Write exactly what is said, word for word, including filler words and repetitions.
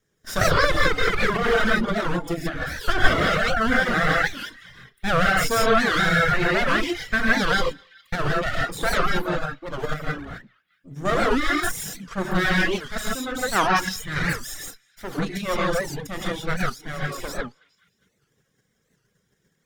Rodents provide customer service for retailers and potential warehouse.